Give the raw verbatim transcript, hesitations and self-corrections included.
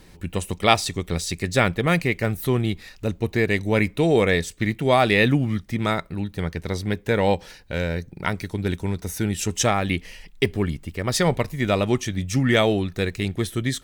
piuttosto classico e classicheggiante, ma anche Canzoni dal potere guaritore, spirituali, è l'ultima, l'ultima che trasmetterò, eh, anche con delle connotazioni sociali e politiche. Ma siamo partiti dalla voce di Julia Holter, che in questo disco